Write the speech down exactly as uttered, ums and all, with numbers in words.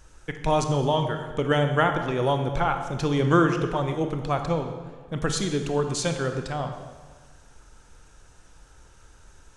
It paused no longer, but ran rapidly along the path until he emerged upon the open plateau and proceeded toward the center of the town.